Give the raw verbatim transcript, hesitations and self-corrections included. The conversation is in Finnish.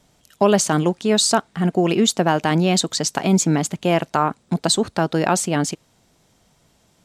Ollessaan lukiossa hän kuuli ystävältään Jeesuksesta ensimmäistä kertaa, mutta suhtautui asiaan